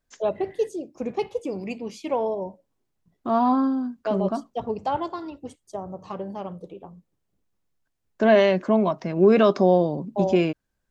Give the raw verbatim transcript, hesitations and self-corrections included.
야, 패키지, 그리고 패키지 우리도 싫어. 아, 야, 나 그런가? 진짜 거기 따라다니고 싶지 않아, 다른 사람들이랑. 그래, 그런 것 같아. 오히려 더 어, 이게